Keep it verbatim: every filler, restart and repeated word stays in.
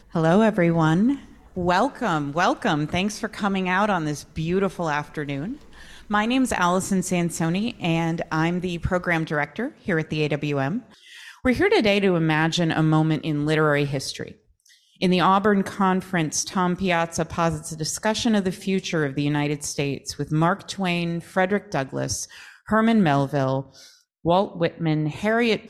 Hello, everyone. Welcome, welcome. Thanks for coming out on this beautiful afternoon. My name is Allison Sansoni, and I'm the program director here at the A W M. We're here today to imagine a moment in literary history. In the Auburn Conference, Tom Piazza posits a discussion of the future of the United States with Mark Twain, Frederick Douglass, Herman Melville, Walt Whitman, Harriet